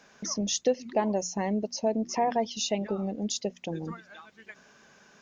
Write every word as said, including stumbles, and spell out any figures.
Zum Stift Gandersheim bezeugen zahlreiche Schenkungen und Stiftungen.